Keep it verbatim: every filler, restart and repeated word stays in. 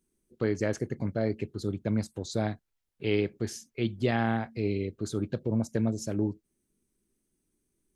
pues ya es que te contaba de que pues ahorita mi esposa, eh, pues ella, eh, pues ahorita por unos temas de salud,